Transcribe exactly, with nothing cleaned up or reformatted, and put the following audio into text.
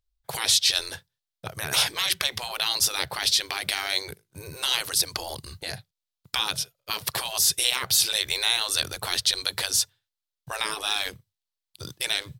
question. I mean, most people would answer that question by going, neither is important. Yeah. But, of course, he absolutely nails it, the question, because Ronaldo, you know,